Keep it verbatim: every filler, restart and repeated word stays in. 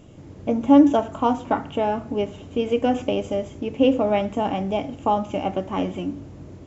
in terms of cost structure with physical spaces you pay for rental and that forms your advertising